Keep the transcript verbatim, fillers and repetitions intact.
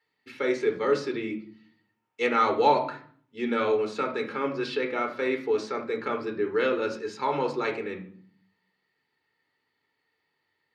face adversity in our walk, you know, when something comes to shake our faith or something comes to derail us, it's almost like an